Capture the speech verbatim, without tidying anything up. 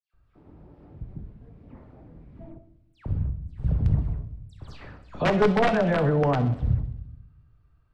Well, good morning, everyone.